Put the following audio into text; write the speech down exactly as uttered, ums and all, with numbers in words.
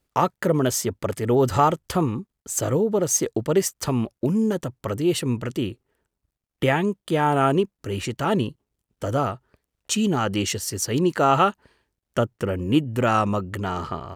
आक्रमणस्य प्रतिरोधार्थं सरोवरस्य उपरिस्थम् उन्नतप्रदेशं प्रति ट्याङ्क्यानानि प्रेषितानि तदा चीनादेशस्य सैनिकाः तत्र निद्रामग्नाः।